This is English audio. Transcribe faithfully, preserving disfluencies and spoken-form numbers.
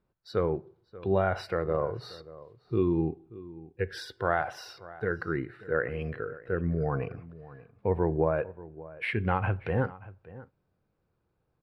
So blessed are those who express their grief, their anger, their mourning over what should not have been.